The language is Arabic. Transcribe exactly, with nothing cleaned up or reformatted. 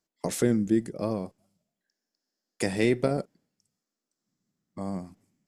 حرفيا بيج اه كهيبة. اه